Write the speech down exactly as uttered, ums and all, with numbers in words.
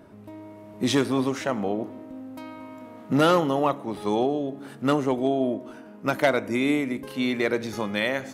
E Jesus o chamou. Não, não o acusou, não jogou na cara dele que ele era desonesto.